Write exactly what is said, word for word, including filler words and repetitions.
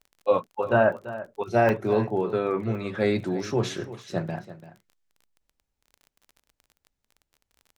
呃，我在我在德国的慕尼黑读硕士，现在。